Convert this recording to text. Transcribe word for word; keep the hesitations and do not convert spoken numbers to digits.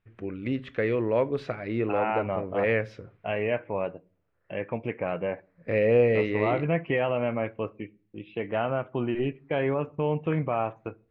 política, aí eu logo saí logo Ah, da não. Ah, conversa. aí é foda. Aí é complicado, é. É, Tá e suave aí, naquela, né? Mas pô, se, se chegar na política, aí o assunto embaça.